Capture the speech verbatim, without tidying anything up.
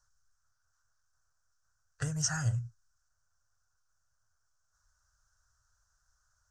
เอ้ยไม่ใช่